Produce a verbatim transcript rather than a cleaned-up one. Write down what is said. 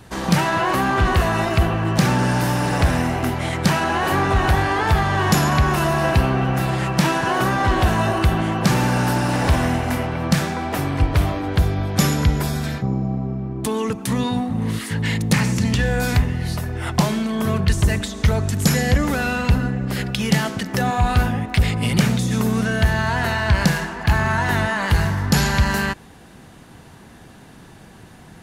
Drugs, et cetera. Get out the dark and into the light.